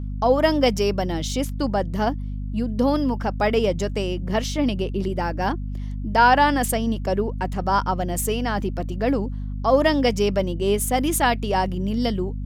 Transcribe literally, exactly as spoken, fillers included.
ಔರಂಗಜೇಬನ ಶಿಸ್ತುಬದ್ಧ, ಯುದ್ಧೋನ್ಮುಖ ಪಡೆಯ ಜೊತೆ ಘರ್ಷಣೆಗೆ ಇಳಿದಾಗ, ದಾರಾನ ಸೈನಿಕರು ಅಥವಾ ಅವನ ಸೇನಾಧಿಪತಿಗಳು ಔರಂಗಜೇಬನಿಗೆ ಸರಿಸಾಟಿಯಾಗಿ ನಿಲ್ಲಲು